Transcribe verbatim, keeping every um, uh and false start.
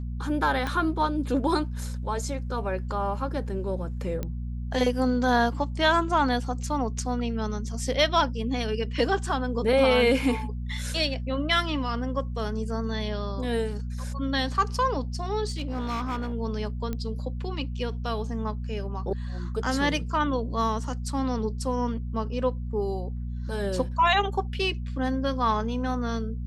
한 달에 한 번, 두 번 마실까 말까 하게 된 것 같아요. 에이, 근데 커피 한 잔에 사천, 오천이면은 사실 에바긴 해요. 이게 배가 차는 것도 네. 아니고, 이게 용량이 많은 것도 아니잖아요. 네. 근데 사천, 오천 원씩이나 하는 거는 약간 좀 거품이 끼었다고 생각해요. 막, 어, 그쵸. 아메리카노가 사천 원, 오천 원 막 이렇고, 네. 저가형 커피 브랜드가 아니면은